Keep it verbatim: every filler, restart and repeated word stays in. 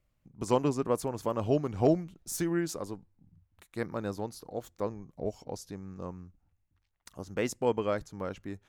besondere Situation, es war eine Home-and-Home-Series, also kennt man ja sonst oft dann auch aus dem, ähm, aus dem Baseball-Bereich zum Beispiel.